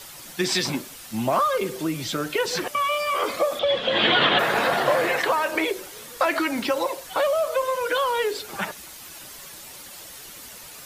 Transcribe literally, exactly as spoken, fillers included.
This isn't my flea circus. Oh, you caught me. I couldn't kill him. I love the little guys.